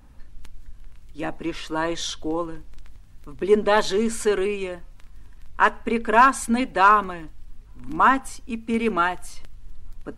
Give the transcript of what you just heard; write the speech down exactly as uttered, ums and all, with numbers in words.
Я пришла из школы в блиндажи сырые, от прекрасной дамы в мать и перемать, под